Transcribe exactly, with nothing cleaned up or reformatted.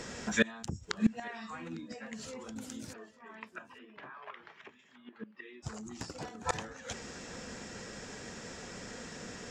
Advanced, and highly textual and detailed page that take hours, maybe even days or weeks to prepare.